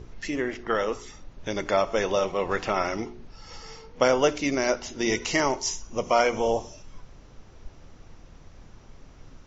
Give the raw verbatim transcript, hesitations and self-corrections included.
Peter's growth in agape love over time by looking at the accounts the Bible